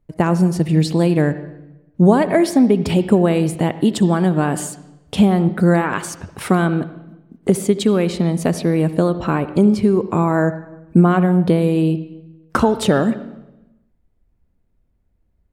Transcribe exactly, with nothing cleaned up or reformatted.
thousands of years later, what are some big takeaways that each one of us can grasp from the situation in Caesarea Philippi into our modern day culture